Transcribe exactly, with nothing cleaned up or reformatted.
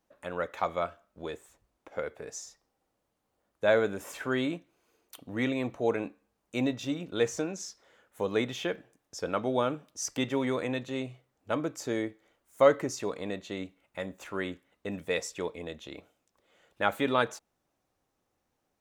and recover with purpose. They were the three really important energy lessons for leadership. So number one, schedule your energy. Number two, focus your energy. And three, invest your energy. Now, if you'd like to